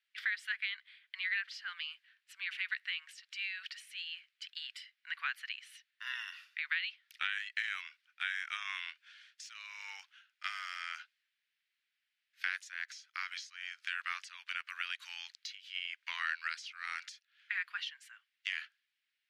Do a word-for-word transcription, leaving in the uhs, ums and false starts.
for a second, and you're gonna have to tell me some of your favorite things to do, to see, to eat in the Quad Cities. Mm. Are you ready? I am. I, um, so, uh, Fat Sacks, obviously. They're about to open up a really cool tiki bar and restaurant. I got questions, though. Yeah.